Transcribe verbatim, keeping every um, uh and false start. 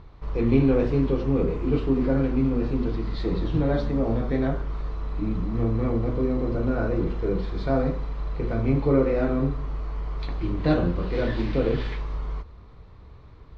en mil novecientos nueve y los publicaron en mil novecientos dieciséis. Es una lástima, una pena, y no, no, no he podido encontrar nada de ellos, pero se sabe que también colorearon, pintaron, porque eran pintores,